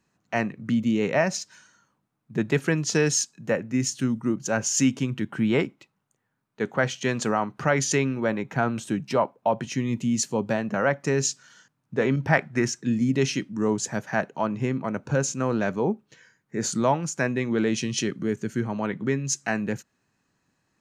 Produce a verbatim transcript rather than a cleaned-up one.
and B D A S, the differences that these two groups are seeking to create, the questions around pricing when it comes to job opportunities for band directors, the impact these leadership roles have had on him on a personal level, his long-standing relationship with the Philharmonic Winds, and the